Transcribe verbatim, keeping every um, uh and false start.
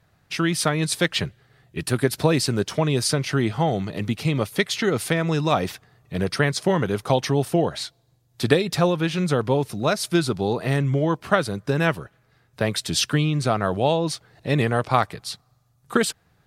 science fiction. It took its place in the twentieth century home and became a fixture of family life and a transformative cultural force. Today, televisions are both less visible and more present than ever, thanks to screens on our walls and in our pockets. Chris